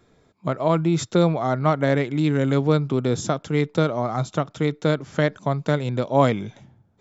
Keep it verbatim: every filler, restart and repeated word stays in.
but all these term are not directly relevant to the saturated or unsaturated fat content in the oil